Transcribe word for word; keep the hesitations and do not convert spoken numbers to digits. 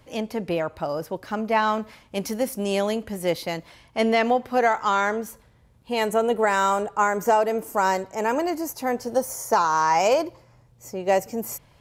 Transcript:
into bear pose. We'll come down into this kneeling position, and then we'll put our arms, hands on the ground, arms out in front, and I'm going to just turn to the side so you guys can see.